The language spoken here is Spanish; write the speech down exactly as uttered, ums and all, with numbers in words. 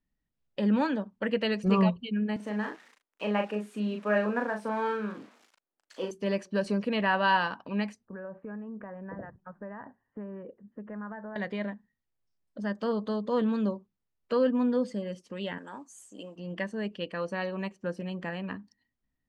el mundo, porque te lo explicaban No. en una escena en la que si por alguna razón este, la explosión generaba una explosión en cadena en la atmósfera, se, se quemaba toda la Tierra. O sea, todo, todo, todo el mundo. Todo el mundo se destruía, ¿no? Si- En, en caso de que causara alguna explosión en cadena.